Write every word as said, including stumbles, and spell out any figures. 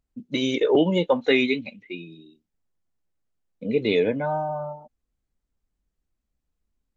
đi uống với công ty chẳng hạn thì những cái điều đó nó